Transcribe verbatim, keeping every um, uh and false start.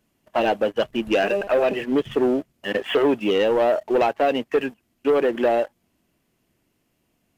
قەلابەزەقی دیارە ئەوانش مصر و سعودیەوە وڵاتانی تر جۆرێک لە